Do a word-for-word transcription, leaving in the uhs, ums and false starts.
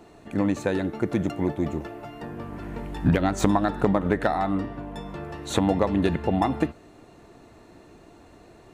Indonesia yang ke tujuh puluh tujuh. Dengan semangat kemerdekaan, semoga menjadi pemantik